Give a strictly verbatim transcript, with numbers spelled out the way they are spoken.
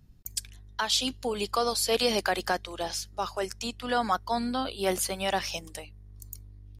Allí publicó dos series de caricaturas, bajo el título "Macondo" y "El señor agente".